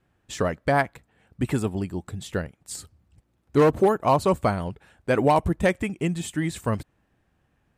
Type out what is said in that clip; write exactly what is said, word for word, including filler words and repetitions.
strike back because of legal constraints. The report also found that while protecting industries from